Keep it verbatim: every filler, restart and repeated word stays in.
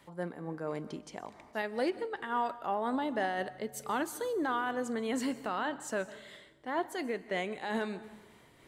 of them and we'll go in detail. So I've laid them out all on my bed. It's honestly not as many as I thought, so that's a good thing. Um,